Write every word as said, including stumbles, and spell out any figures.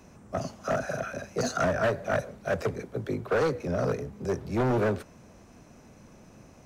Well, uh, yeah, I, I, I think it would be great, you know, that, that you move in